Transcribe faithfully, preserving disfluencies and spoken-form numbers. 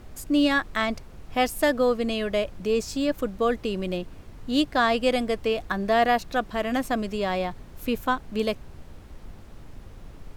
Bosnia and ഹെർസഗോവിനയുടെ ദേശീയ football ടീമിനെ ഈ കായികരംഗത്തെ അന്താരാഷ്ട്ര ഭരണസമിതിയായ ഫിഫ വിലക്കി.